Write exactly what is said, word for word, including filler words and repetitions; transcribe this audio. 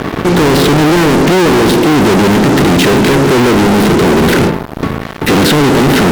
Il nostro migliore più allo studio di una pittrice che a quella di una fotografa. Era solita infatti